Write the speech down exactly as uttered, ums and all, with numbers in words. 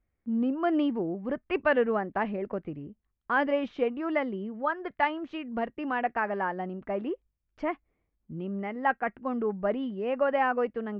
ನಿಮ್ಮನ್ ನೀವು ವೃತ್ತಿಪರರು ಅಂತ ಹೇಳ್ಕೊತೀರಿ, ಆದ್ರೆ ಶೆಡ್ಯೂಲಲ್ಲಿ ಒಂದ್ ಟೈಮ್ ಶೀಟ್ ಭರ್ತಿ ಮಾಡಕ್ಕಾಗಲ್ಲ ಅಲ್ಲ ನಿಮ್ ಕೈಲಿ? ಛೇ! ನಿಮ್ನೆಲ್ಲ ಕಟ್ಕೊಂಡು ಬರೀ ಏಗೋದೇ ಆಗೋಯ್ತು ನಂಗೆ.